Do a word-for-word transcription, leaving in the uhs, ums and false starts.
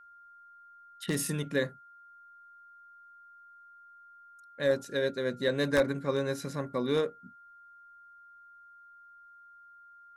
Kesinlikle. Evet, evet, evet. Ya ne derdim kalıyor ne sesem kalıyor.